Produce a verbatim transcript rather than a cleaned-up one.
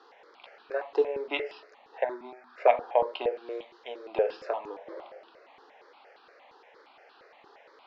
Nothing beats having Fried Hokkien Mee in the summer.